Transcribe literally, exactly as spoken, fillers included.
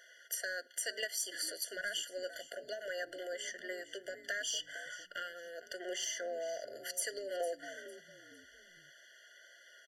Це, це для всіх соцмереж велика проблема. Я думаю, що для Ютуба теж, тому що в цілому